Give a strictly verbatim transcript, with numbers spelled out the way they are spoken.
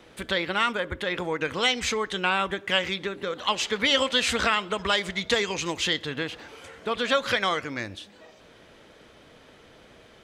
tegenaan. We hebben tegenwoordig lijmsoorten. Nou, dan krijg je de, de, als de wereld is vergaan, dan blijven die tegels nog zitten. Dus dat is ook geen argument.